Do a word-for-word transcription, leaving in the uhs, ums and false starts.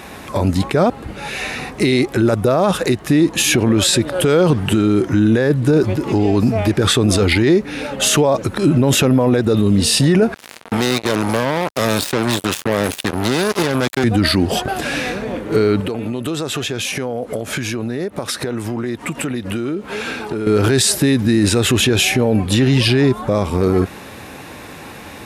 handicap. Et l'A D A R était sur le secteur de l'aide aux, des personnes âgées, soit non seulement l'aide à domicile, mais également un service de soins infirmiers et un accueil de jour. Euh, donc nos deux associations ont fusionné parce qu'elles voulaient toutes les deux euh, rester des associations dirigées par euh,